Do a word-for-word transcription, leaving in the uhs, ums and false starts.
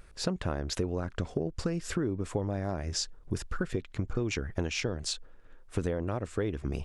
Sometimes they will act a whole play through before my eyes, with perfect composure and assurance, for they are not afraid of me.